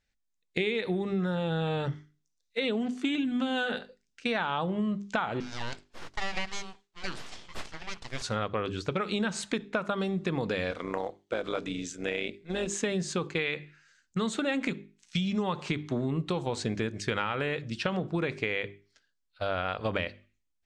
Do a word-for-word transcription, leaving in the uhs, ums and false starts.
È un, è un film che ha un taglio, forse non è la parola giusta, però inaspettatamente moderno per la Disney, nel senso che non so neanche fino a che punto fosse intenzionale. Diciamo pure che uh, vabbè,